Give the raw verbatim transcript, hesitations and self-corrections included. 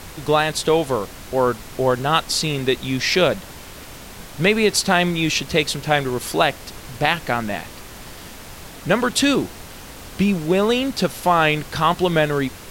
glanced over or or not seen that you should. Maybe it's time you should take some time to reflect back on that. Number two, be willing to find complementary